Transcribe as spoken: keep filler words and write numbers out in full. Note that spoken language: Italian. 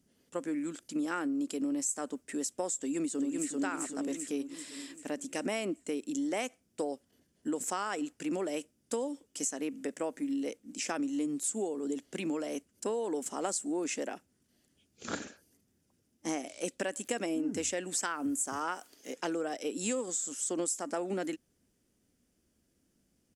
proprio gli ultimi anni che non è stato più esposto. Io mi sono io rifiutata perché praticamente il letto lo fa il primo letto, che sarebbe proprio il, diciamo, il lenzuolo del primo letto, lo fa la suocera. Eh, e praticamente c'è l'usanza. Eh, allora, eh, io sono stata una delle